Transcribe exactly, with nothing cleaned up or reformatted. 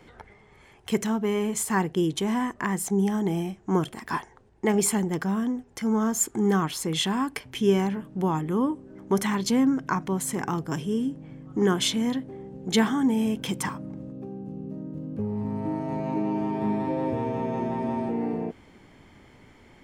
کتاب سرگیجه از میان مردگان، نویسندگان توماس نارسژاک، پیر بوالو، مترجم عباس آگاهی، ناشر جهان کتاب.